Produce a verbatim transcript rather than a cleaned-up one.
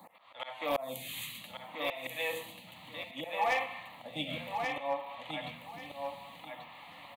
And I feel like, and I feel like this, anyway, I think, you know, I think, you know, I